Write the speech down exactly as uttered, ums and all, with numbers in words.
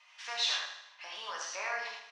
Fisher, and he was very...